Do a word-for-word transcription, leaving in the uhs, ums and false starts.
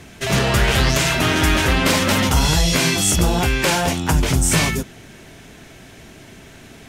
I am a smart guy, I can solve your